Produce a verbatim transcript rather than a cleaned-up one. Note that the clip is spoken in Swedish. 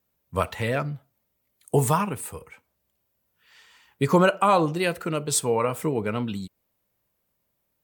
varthän och varför? Vi kommer aldrig att kunna besvara frågan om liv